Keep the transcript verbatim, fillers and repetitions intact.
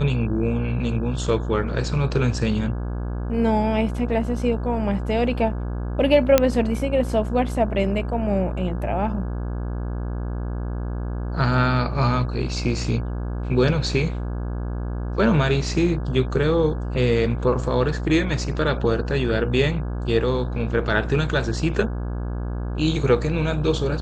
ningún, ningún software, eso no te lo enseñan. No, esta clase ha sido como más teórica, porque el profesor dice que el software se aprende como en el trabajo. Ah, ah, ok, sí, sí. Bueno, sí. Bueno, Mari, sí, yo creo, eh, por favor escríbeme así para poderte ayudar bien. Quiero como prepararte una clasecita y yo creo que en unas dos horas